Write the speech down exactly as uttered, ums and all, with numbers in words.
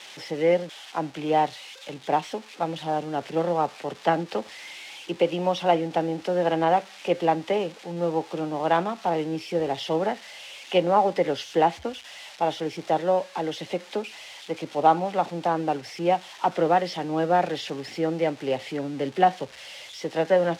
proceder a ampliar el plazo. Vamos a dar una prórroga, por tanto, y pedimos al Ayuntamiento de Granada que plantee un nuevo cronograma para el inicio de las obras, que no agote los plazos para solicitarlo a los efectos de que podamos, la Junta de Andalucía, aprobar esa nueva resolución de ampliación del plazo. Se trata de una